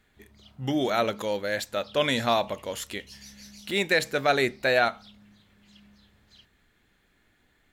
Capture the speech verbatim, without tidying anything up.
Buu L K V:stä Toni Haapakoski, kiinteistövälittäjä.